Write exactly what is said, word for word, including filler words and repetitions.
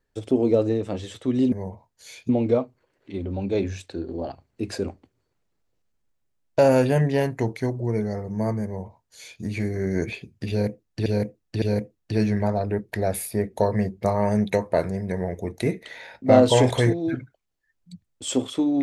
Surtout regardé, enfin, j'ai surtout lu Bon. le manga. Et le manga est juste, euh, voilà, excellent. Euh, j'aime bien Tokyo Ghoul également, mais bon, je, j'ai, j'ai, j'ai, j'ai du mal à le classer comme étant un top anime de mon côté. Par Bah, contre, surtout, surtout